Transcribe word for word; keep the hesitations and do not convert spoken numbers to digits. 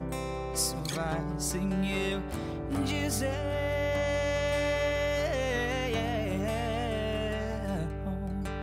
Só vai sem eu dizer.